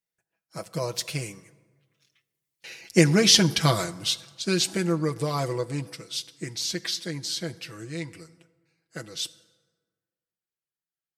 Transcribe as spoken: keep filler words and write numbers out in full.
of God's King. In recent times, there's been a revival of interest in sixteenth century England and